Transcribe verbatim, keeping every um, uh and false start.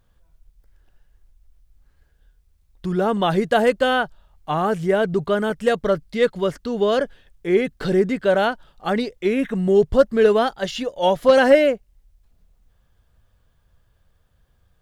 तुला माहीत आहे का, आज या दुकानातल्या प्रत्येक वस्तूवर एक खरेदी करा आणि एक मोफत मिळवा अशी ऑफर आहे?